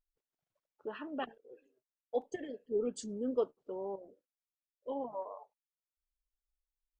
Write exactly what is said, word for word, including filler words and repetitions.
그 한 방 엎드려 돌을 줍는 것도 어